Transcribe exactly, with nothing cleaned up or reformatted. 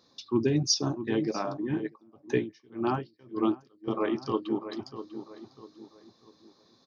giurisprudenza e agraria e combatté in Cirenaica durante la guerra italo-turca.